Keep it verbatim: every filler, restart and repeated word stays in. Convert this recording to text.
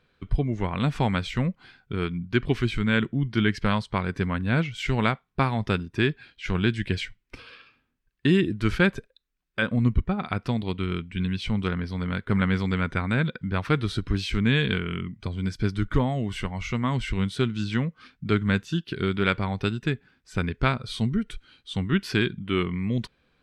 de promouvoir l'information euh, des professionnels ou de l'expérience par les témoignages sur la parentalité, sur l'éducation. Et de fait, on ne peut pas attendre de, d'une émission de la maison des ma- comme la Maison des Maternelles, mais en fait de se positionner euh, dans une espèce de camp ou sur un chemin ou sur une seule vision dogmatique euh, de la parentalité. Ça n'est pas son but. Son but, c'est de montrer